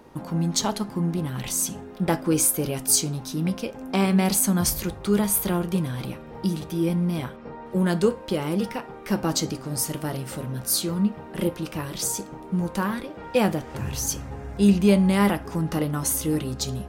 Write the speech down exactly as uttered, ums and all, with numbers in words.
hanno cominciato a combinarsi. Da queste reazioni chimiche è emersa una struttura straordinaria, il D N A, una doppia elica capace di conservare informazioni, replicarsi, mutare e adattarsi. Il D N A racconta le nostre origini,